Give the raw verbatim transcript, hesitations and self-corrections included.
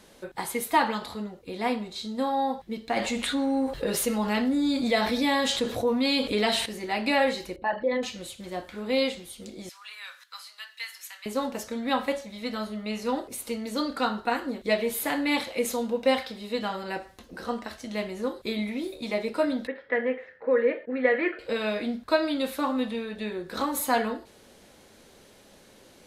assez stable entre nous. Et là il me dit non mais pas du tout, euh, c'est mon ami, il y a rien, je te promets. Et là je faisais la gueule, j'étais pas bien, je me suis mise à pleurer, je me suis isolée dans une autre pièce de sa maison parce que lui en fait il vivait dans une maison, c'était une maison de campagne, il y avait sa mère et son beau-père qui vivaient dans la grande partie de la maison et lui il avait comme une petite annexe collée où il avait euh, une, comme une forme de, de grand salon.